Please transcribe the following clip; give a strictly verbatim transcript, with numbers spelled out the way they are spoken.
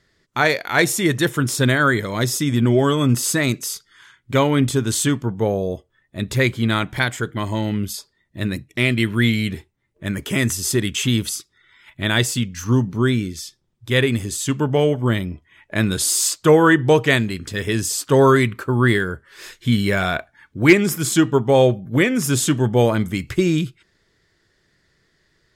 I, I see a different scenario. I see the New Orleans Saints going to the Super Bowl and taking on Patrick Mahomes and the Andy Reid and the Kansas City Chiefs. And I see Drew Brees getting his Super Bowl ring and the storybook ending to his storied career. He uh, wins the Super Bowl, wins the Super Bowl M V P.